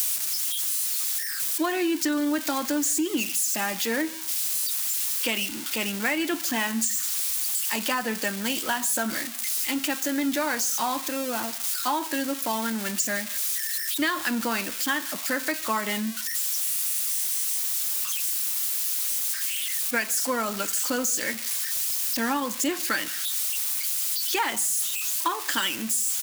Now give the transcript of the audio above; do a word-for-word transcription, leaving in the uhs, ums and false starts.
What are you doing with all those seeds, Badger? Getting, getting ready to plant. I gathered them late last summer and kept them in jars all throughout, all through the fall and winter. Now I'm going to plant a perfect garden. Red Squirrel looked closer. They're all different. Yes, all kinds.